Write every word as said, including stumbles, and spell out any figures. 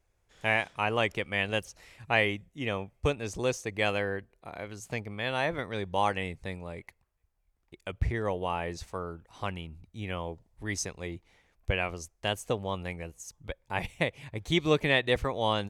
I I like it, man. That's I you know putting this list together. I was thinking, man, I haven't really bought anything like apparel wise for hunting, you know, recently. But I was that's the one thing that's I I keep looking at different ones.